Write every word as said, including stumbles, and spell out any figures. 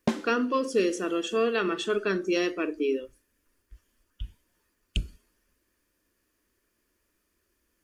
campo se desarrolló la mayor cantidad de partidos.